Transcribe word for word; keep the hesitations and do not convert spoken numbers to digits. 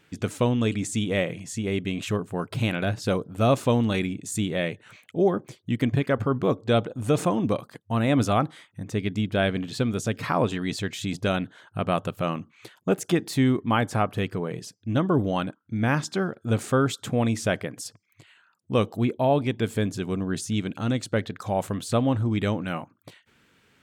the Phone Lady C A, C A being short for Canada, so The Phone Lady C A. Or you can pick up her book dubbed The Phone Book on Amazon and take a deep dive into some of the psychology research she's done about the phone. Let's get to my top takeaways. Number one, master the first twenty seconds. Look, we all get defensive when we receive an unexpected call from someone who we don't know.